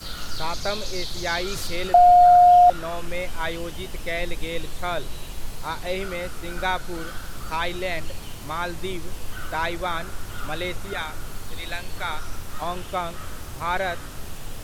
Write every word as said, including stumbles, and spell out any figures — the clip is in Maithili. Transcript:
सातम एशियाई खेल नौ में आयोजित कयल गेल छल आ एहिमे Singapore, Thailand, Maldives, Taiwan, Malaysia, Sri Lanka, Hong Kong, Bharat